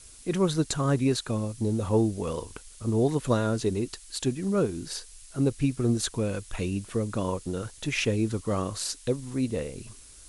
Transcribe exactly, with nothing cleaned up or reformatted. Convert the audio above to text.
It was the tidiest garden in the whole world, and all the flowers in it stood in rows, and the people in the square paid for a gardener to shave the grass every day.